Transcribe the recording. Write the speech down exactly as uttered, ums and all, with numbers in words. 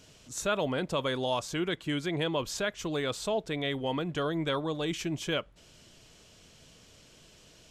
settlement of a lawsuit accusing him of sexually assaulting a woman during their relationship.